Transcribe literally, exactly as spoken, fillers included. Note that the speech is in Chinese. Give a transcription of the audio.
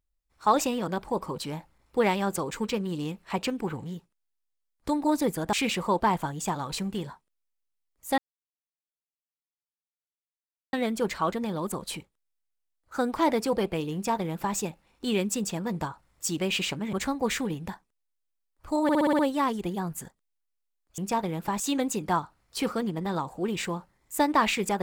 好险有那破口诀，不然要走出这密林还真不容易。东郭醉则道：“是时候拜访一下老兄弟了。”三人就朝着那楼走去，很快的就被北林家的人发现。一人近前问道：“几位是什么人？我穿过树林的？”颇为为讶异的样子。林家的人发西门锦道：“去和你们那老狐狸说，三大世家的